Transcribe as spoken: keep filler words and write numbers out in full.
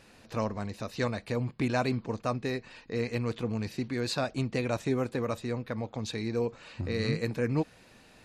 nuestras urbanizaciones, que es un pilar importante eh, en nuestro municipio, esa integración y vertebración que hemos conseguido eh, uh-huh. entre el núcleo